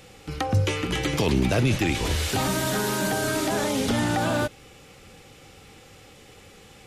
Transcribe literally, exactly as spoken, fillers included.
Con Dani Trigo.